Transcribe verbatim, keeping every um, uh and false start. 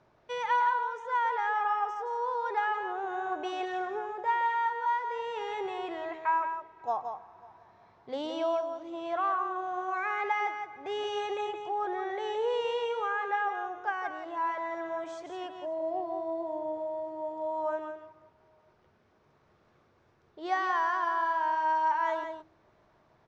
أرسل رسوله بالهدى ودين الحق ليظهره على الدين كله ولو كره المشركون. يا